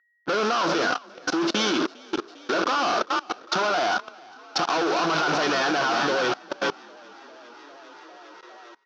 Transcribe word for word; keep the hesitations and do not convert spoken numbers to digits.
แล้วนอกเนี่ยซื้อที่แล้วก็เท่าไหร่อ่ะจะเอาเอามาทำไฟแนนซ์นะครับโดย